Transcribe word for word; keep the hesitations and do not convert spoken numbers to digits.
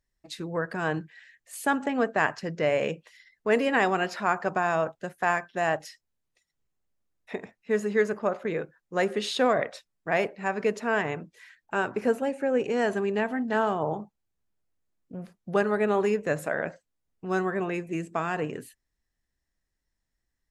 to work on something with that today. Wendy and I want to talk about the fact that here's a, here's a quote for you. Life is short, right? Have a good time. Uh, because life really is. And we never know when we're going to leave this earth, when we're going to leave these bodies.